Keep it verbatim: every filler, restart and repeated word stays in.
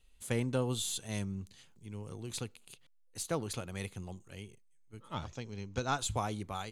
fenders. Um, you know, it looks like it still looks like an American lump, right? I think we do, but that's why you buy